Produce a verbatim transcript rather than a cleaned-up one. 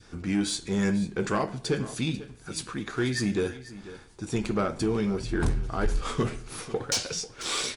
abuse in a drop of ten feet. That's pretty crazy to to think about doing with your iPhone four S.